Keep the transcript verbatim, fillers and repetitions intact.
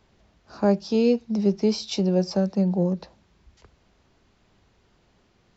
хоккей две тысячи двадцатый год